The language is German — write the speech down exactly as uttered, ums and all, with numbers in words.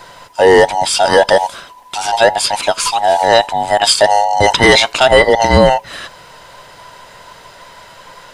äh, du musst ja doch, die sind ja ein bisschen flexibel, ne? Du würdest dann natürlich kleine Unionen